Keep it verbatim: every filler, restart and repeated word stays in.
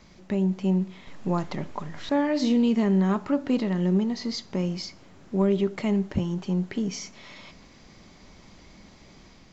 painting watercolors. First, you need an appropriate and luminous space where you can paint in peace.